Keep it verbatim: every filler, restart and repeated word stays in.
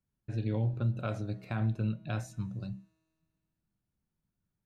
It reopened as the Camden Assembly.